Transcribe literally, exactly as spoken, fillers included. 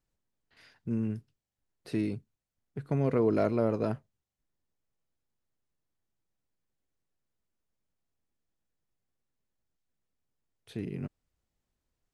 Mm, sí, es como regular, la verdad. Sí, no.